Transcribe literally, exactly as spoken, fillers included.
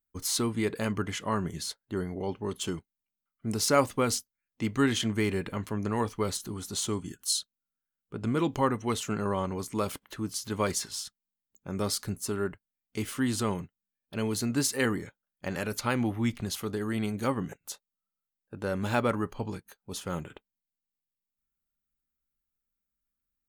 with Soviet and British armies during World War Two. From the southwest, the British invaded, and from the northwest it was the Soviets. But the middle part of western Iran was left to its devices, and thus considered a free zone, and it was in this area, and at a time of weakness for the Iranian government, that the Mahabad Republic was founded.